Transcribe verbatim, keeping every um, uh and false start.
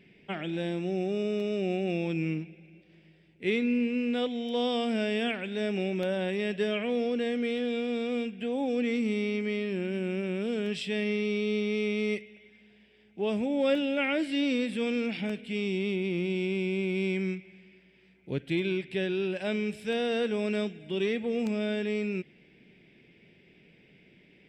يعلمون إن الله يعلم ما يدعون من دونه من شيء وهو العزيز الحكيم وتلك الأمثال نضربها للناس